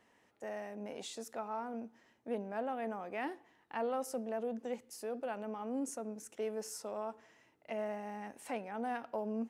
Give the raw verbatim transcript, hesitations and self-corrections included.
vi ikke skal ha vindmøller i Norge, eller så blir du drittsur på denne mannen som skriver så eh, fengende om